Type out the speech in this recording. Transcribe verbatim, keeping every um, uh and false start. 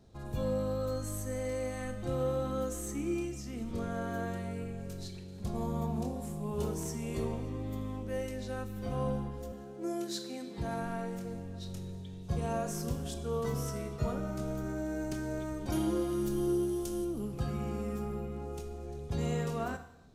Você é doce demais, como fosse um beija-flor nos quintais, que assustou-se quando